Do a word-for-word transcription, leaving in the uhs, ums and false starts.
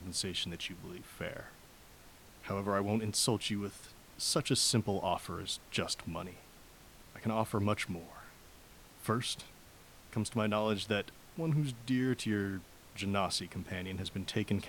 compensation that you believe fair. However, I won't insult you with such a simple offer as just money. I can offer much more. First, it comes to my knowledge that one who's dear to your Genasi companion has been taken